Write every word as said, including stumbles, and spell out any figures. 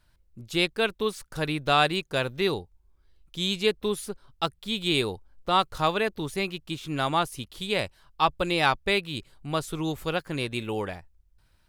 जेकर तुस खरीदारी करदे ओ की जे तुस अक्की गे ओ, तां खबरै तुसें गी किश नमां सिक्खियै अपने आपै गी मसरूफ रक्खने दी लोड़ ऐ।